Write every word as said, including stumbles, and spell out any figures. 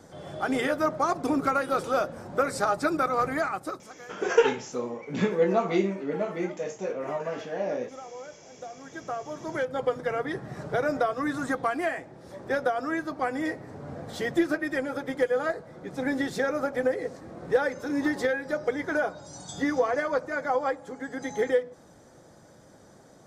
आणि हे जर पाप धुवून काढायचं असलं तर शासन दरबारी असंच so we're not being we're not being tested on how much yes दानूची ताबडतोब योजना बंद करावी कारण दानूळीचं जे पाणी आहे ते दानूळीचं पाणी शेतीसाठी देण्यासाठी केलेलं आहे इचलकरंजी शहरासाठी नाही या इचलकरंजी शहराच्या पलीकडे जी वाड्या वस्त्या गावं आहेत छोटी छोटी खेडी आहेत